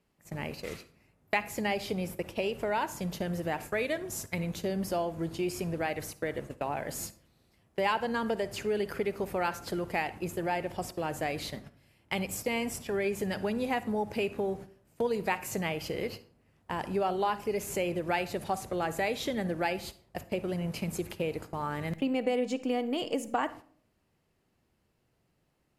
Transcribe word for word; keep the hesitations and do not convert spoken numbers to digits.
vaccinated. Vaccination is the key for us in terms of our freedoms and in terms of reducing the rate of spread of the virus. The other number that's really critical for us to look at is the rate of hospitalisation. And it stands to reason that when you have more people fully vaccinated, uh, you are likely to see the rate of hospitalisation and the rate of people in intensive care decline. And Premier Berejiklian ने इस बात